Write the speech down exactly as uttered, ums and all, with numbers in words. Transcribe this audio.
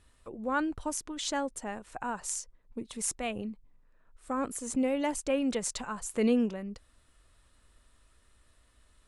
But one possible shelter for us, which was Spain, France is no less dangerous to us than England.